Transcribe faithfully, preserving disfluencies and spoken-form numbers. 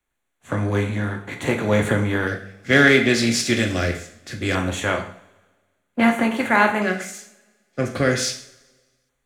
from what you take away from your very busy student life to be on the show. Yeah, thank you for having us. Of course.